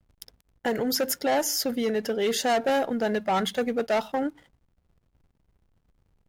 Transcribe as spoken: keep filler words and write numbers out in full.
Ein Umsetzgleis sowie eine Drehscheibe und eine Bahnsteigüberdachung